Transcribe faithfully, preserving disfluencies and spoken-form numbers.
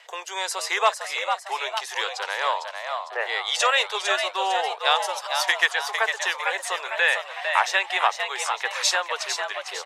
공중에서 세 바퀴 도는 기술이었잖아요. 네. 예, 이전의 인터뷰에서도 양학선 선수에게 제가 똑같은 질문을 했었는데 아시안게임 앞두고 있으니까 다시 한번 질문 드릴게요.